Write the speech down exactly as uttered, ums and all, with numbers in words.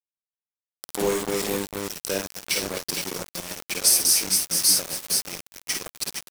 The boy waited with death and tried to do a man justice in themselves, being interrupted.